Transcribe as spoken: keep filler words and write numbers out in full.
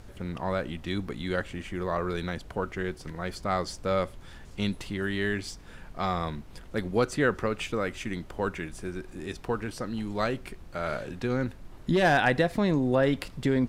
and all that you do, but you actually shoot a lot of really nice portraits and lifestyle stuff, interiors. Um, like, what's your approach to like shooting portraits? Is it, is portraits something you like uh, doing? Yeah, I definitely like doing